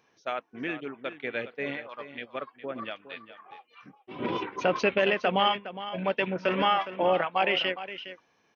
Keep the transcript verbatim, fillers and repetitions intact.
साथ मिलजुल करके रहते हैं और अपने वर्क को अंजाम देते हैं। सबसे पहले तमाम उम्मत मुसलमान और हमारे शेख